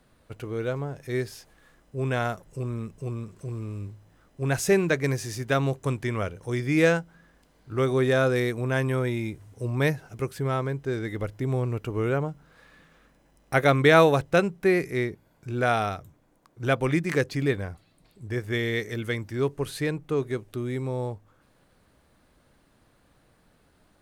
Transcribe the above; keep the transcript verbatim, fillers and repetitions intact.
Nuestro programa es una, un, un, un, una senda que necesitamos continuar. Hoy día, luego ya de un año y un mes aproximadamente desde que partimos nuestro programa, ha cambiado bastante eh, la, la política chilena. Desde el veintidós por ciento que obtuvimos